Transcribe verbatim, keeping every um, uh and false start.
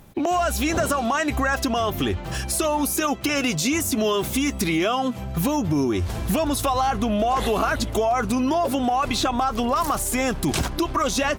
Boas-vindas ao Minecraft Monthly. Sou o seu queridíssimo anfitrião, Vulbui. Vamos falar do modo hardcore do novo mob chamado Lamacento, do projeto